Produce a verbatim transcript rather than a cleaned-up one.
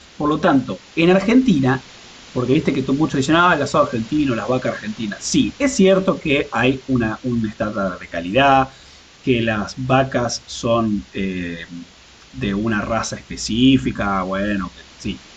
Por lo tanto, en Argentina, porque viste que muchos dicen, ah, el asado argentino, las vacas argentinas. Sí, es cierto que hay una, un estándar de calidad, que las vacas son eh, de una raza específica, bueno, sí,